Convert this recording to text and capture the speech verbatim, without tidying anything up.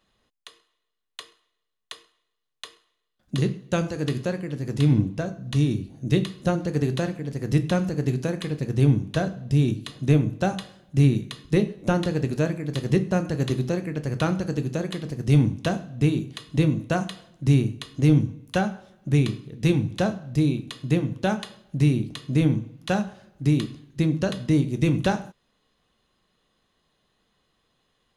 धित्तांतक दिगतारकिटतक धिम तद्धि धित्तांतक दिगतारकिटतक धित्तांतक दिगतारकिटतक धिम तद्धि धिम तद्धि धित्तांतक दिगतारकिटतक धित्तांतक दिगतारकिटतक तांतक दिगतारकिटतक धिम तद्धि धिम तद्धि धिम तद्धि धिम तद्धि धिम तद्धि धिम तद्धि धिम तद्धि धिम त